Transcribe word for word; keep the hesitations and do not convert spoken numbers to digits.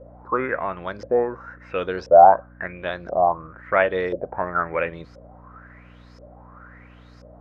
on Wednesdays, so there's that, and then um, Friday, depending on what I need.